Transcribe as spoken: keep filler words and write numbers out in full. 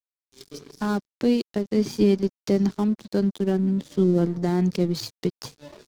Ааппый аты сиэриттэн хам тутан туран суулардаан кэбиспит